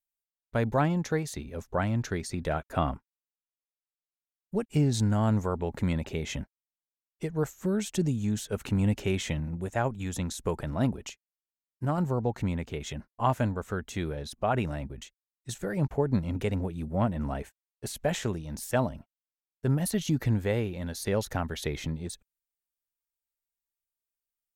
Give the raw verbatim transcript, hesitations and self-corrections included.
by Brian Tracy of brian tracy dot com. What is nonverbal communication? It refers to the use of communication without using spoken language. Nonverbal communication, often referred to as body language, is very important in getting what you want in life, especially in selling. The message you convey in a sales conversation is